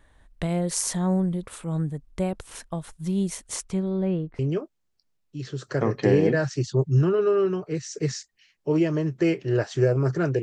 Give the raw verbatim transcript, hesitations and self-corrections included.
Bells sounded from the depths of these still lakes. Y sus carreteras, okay. y su... No, no, no, no, no, es, es obviamente la ciudad más grande.